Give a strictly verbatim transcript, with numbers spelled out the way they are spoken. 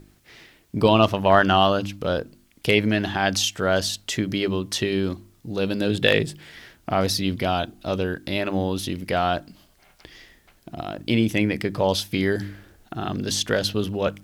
going off of our knowledge, but cavemen had stress to be able to live in those days. Obviously, you've got other animals, you've got uh, anything that could cause fear. Um, the stress was what